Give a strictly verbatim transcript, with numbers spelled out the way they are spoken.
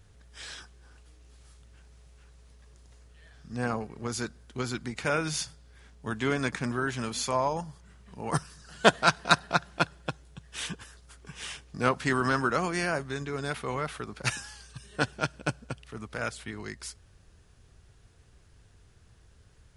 Now, was it was it because we're doing the conversion of Saul? Or nope, he remembered, oh yeah, I've been doing F O F for the past for the past few weeks.